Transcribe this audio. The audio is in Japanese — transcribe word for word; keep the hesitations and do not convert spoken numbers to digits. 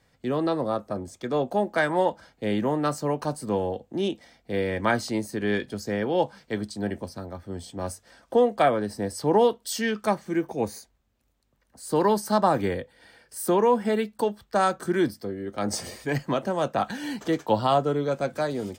いろんなのがあったんですけど、今回も、えー、いろんなソロ活動に、えー、邁進する女性を江口のりこさんが扮します。今回はですね、ソロ中華フルコース、ソロサバゲー、ソロヘリコプタークルーズという感じでね、またまた結構ハードルが高いような